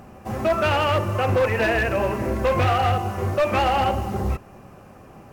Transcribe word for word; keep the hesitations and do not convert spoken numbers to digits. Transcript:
Tocad, tamborileros, tocad, tocad.